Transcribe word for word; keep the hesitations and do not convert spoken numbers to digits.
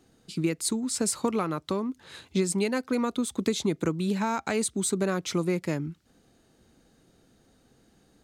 vědců se shodla na tom, že změna klimatu skutečně probíhá a je způsobená člověkem.